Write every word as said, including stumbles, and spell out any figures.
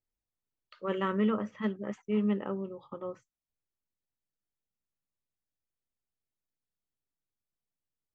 ولا اعمله اسهل بقى السرير من الاول وخلاص؟